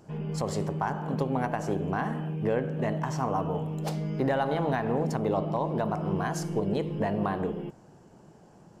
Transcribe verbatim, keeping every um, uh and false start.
Solusi tepat untuk mengatasi emah, GERD, dan asam lambung. Di dalamnya mengandung cabai loto, gambat emas, kunyit, dan madu.